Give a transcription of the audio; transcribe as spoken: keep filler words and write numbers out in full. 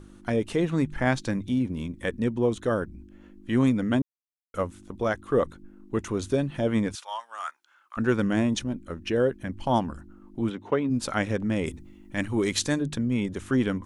I occasionally passed an evening at Niblo's garden, viewing the menu of the Black Crook, which was then having its long run, under the management of Jarrett and Palmer, whose acquaintance I had made, and who extended to me the freedom